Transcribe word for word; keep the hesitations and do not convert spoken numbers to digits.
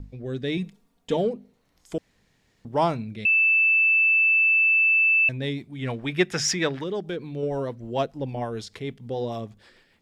where they don't run game. And they, you know, we get to see a little bit more of what Lamar is capable of